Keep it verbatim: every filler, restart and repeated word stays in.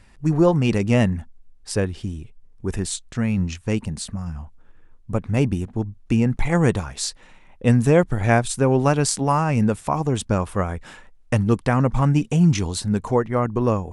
"We will meet again," said he, with his strange vacant smile. "But maybe it will be in paradise, and there perhaps they will let us lie in the Father's belfry, and look down upon the angels in the courtyard below.